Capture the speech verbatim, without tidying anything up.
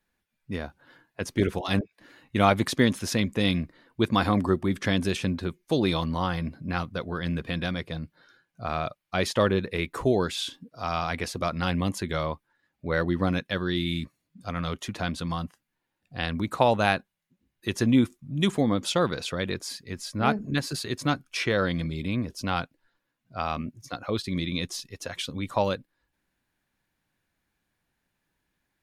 Yeah, that's beautiful. And, you know, I've experienced the same thing with my home group. We've transitioned to fully online now that we're in the pandemic. And uh, I started a course, uh, I guess about nine months ago, where we run it every, I don't know, two times a month. And we call that, it's a new new form of service, right? It's it's not mm. necessary. It's not chairing a meeting. It's not um, it's not hosting a meeting. It's it's actually, we call it